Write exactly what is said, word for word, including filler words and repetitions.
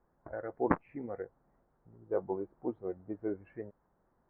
Аэропорт Чиморы нельзя было использовать без разрешения